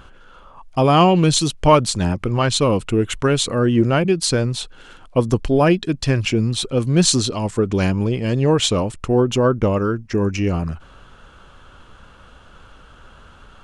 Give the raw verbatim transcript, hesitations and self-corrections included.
Allow Missus Podsnap and myself to express our united sense of the polite attentions of Missus Alfred Lamley and yourself towards our daughter Georgiana.